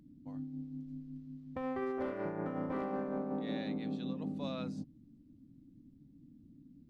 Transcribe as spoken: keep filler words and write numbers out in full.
Yeah, it gives you a little fuzz.